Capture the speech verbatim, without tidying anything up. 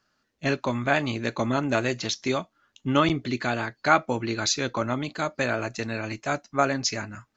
El conveni de comanda de gestió no implicarà cap obligació econòmica per a la Generalitat Valenciana.